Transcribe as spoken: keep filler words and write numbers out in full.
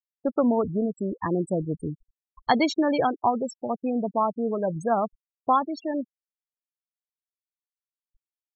to promote unity and integrity. Additionally, on August fourteenth, the party will observe Partition